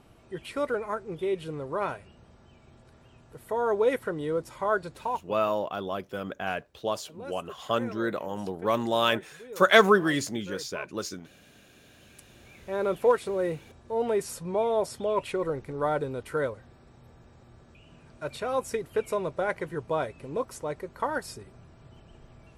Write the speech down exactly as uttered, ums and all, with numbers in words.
Your children aren't engaged in the ride. They're far away from you. It's hard to talk. Well, I like them at plus one hundred on the run line for every reason you just said. Listen. And unfortunately, only small, small children can ride in a trailer. A child seat fits on the back of your bike and looks like a car seat.